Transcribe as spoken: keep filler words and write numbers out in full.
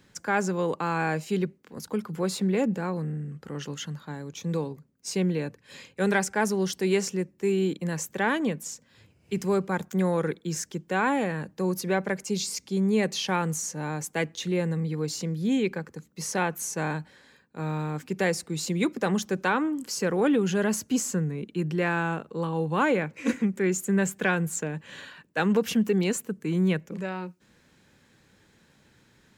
Сказывал, а Филипп, сколько, восемь лет, да, он прожил в Шанхае, очень долго, семь лет. И он рассказывал, что если ты иностранец, и твой партнер из Китая, то у тебя практически нет шанса стать членом его семьи и как-то вписаться э, в китайскую семью, потому что там все роли уже расписаны. И для лаовая, то есть иностранца, там, в общем-то, места-то и нету. Да.